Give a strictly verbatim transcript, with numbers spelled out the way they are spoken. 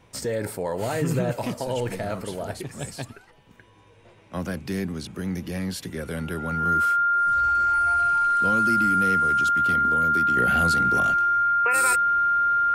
stand for? Why is that all capitalized? All that did was bring the gangs together under one roof. Loyalty to your neighborhood just became loyalty to your housing block. What about